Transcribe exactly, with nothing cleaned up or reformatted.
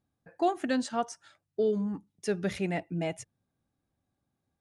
confidence had om te beginnen met